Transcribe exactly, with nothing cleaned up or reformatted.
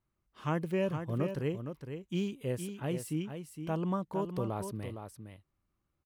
Hardware ᱦᱚᱱᱚᱛ ᱨᱮ E S I ᱥᱤ ᱛᱟᱞᱢᱟ ᱠᱚ ᱛᱚᱞᱟᱥ ᱢᱮ ᱾